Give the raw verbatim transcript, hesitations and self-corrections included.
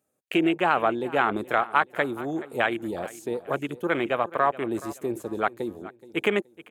che negava il legame tra acca i vu e AIDS o addirittura negava proprio l'esistenza dell'acca i vu e che